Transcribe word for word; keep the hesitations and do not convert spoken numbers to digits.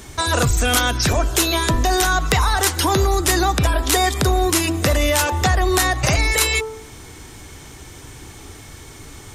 रसना छोटियां गल्लां प्यार थोनू दिलों कर दे तू भी करया कर मैं